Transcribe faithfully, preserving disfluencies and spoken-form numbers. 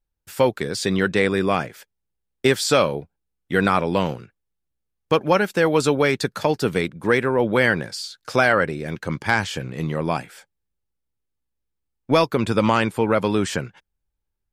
focus in your daily life? If so, you're not alone. But what if there was a way to cultivate greater awareness, clarity, and compassion in your life? Welcome to the Mindful Revolution.